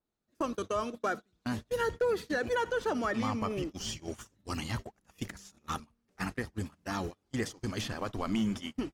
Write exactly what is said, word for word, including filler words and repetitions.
Mtoto wangu papi. Binatosha, binatosha mwalimu. Mama papi usiofu. Bwana yako atafika salama. Anapeleka kule madawa ili asope maisha ya watu wa mingi. Hmm.